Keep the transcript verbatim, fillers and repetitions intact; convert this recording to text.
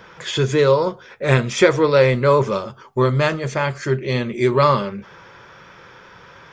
Seville and Chevrolet Nova were manufactured in Iran.